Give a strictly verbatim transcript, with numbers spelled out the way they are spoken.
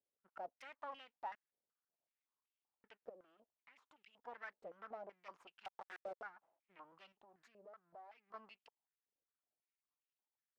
कच्चे टॉयलेट ಎಷ್ಟು ಭೀಕರವಾಗಿ ಚಂಡಮಾರುತದಲ್ಲಿ ಸಿಕ್ಕಿದಾಗ ನಂಗಂತೂ ಜೀವ ಬಾಯಿಗೆ ಬಂದಿತ್ತು.